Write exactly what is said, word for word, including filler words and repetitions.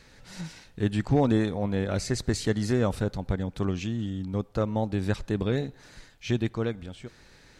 Et du coup, on est, on est assez spécialisé en fait en paléontologie, notamment des vertébrés. J'ai des collègues, bien sûr,